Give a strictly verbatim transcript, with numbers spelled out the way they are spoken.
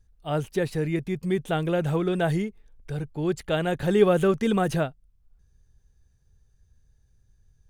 आजच्या शर्यतीत मी चांगला धावलो नाही तर कोच कानाखाली वाजवतील माझ्या.